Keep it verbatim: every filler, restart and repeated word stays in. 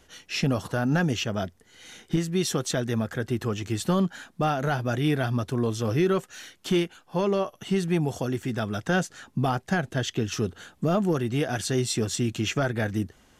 شناخته نمی شود. حزب سوسیال دموکراتی تاجیکستان با رهبری رحمت الله ظاهروف که حالا حزب مخالف دولت است، بعدتر تشکیل شد و وارد عرصه سیاسی کشور گردید.